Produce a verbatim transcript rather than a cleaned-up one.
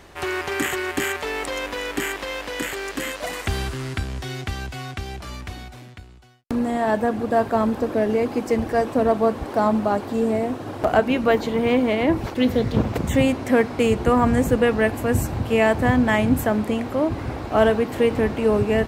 हमने आधा पूरा काम तो कर लिया, किचन का थोड़ा बहुत काम बाकी है। अभी बज रहे हैं थ्री थर्टी थ्री थर्टी तो हमने सुबह ब्रेकफास्ट किया था नाइन समथिंग को और अभी थ्री थर्टी हो गया।